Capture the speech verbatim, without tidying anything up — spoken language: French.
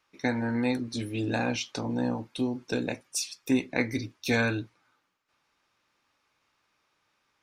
L'économie du village tournait autour de l'activité agricole.